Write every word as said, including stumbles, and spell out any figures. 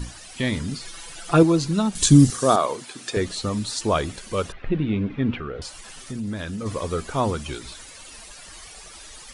James, I was not too proud to take some slight but pitying interest in men of other colleges.